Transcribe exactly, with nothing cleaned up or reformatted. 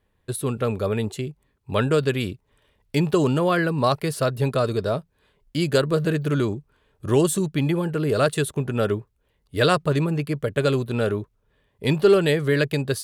చేస్తుంటం గమనించి మండోదరి ఇంత ఉన్నవాళ్ళం మాకే సాధ్యం కాదుగదా ఈ గర్భదరిద్రులు రోజూ పిండివంటలు ఎలా చేసుకుంటున్నారు ఎలా పదిమందికి పెట్టగలుగుతున్నారు ఇంతలోనే వీళ్ళకింత.